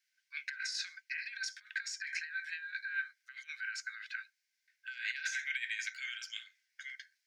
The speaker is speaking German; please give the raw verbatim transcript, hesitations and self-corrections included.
Und ganz zum Ende des Podcasts erklären wir, äh, warum wir das gemacht haben. Äh, ja, ist eine gute Idee, so können wir das machen. Gut.